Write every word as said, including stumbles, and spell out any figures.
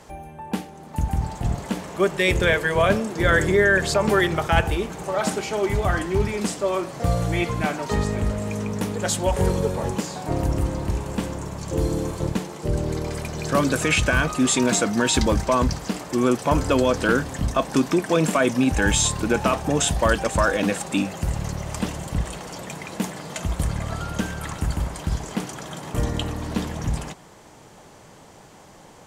Good day to everyone. We are here somewhere in Makati for us to show you our newly installed Made Nano system. Let us walk through the parts. From the fish tank using a submersible pump, we will pump the water up to two point five meters to the topmost part of our N F T.